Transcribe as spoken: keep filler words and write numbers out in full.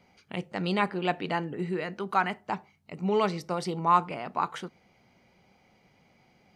Että minä kyllä pidän lyhyen tukan, että, että mulla on siis tosi magea paksu.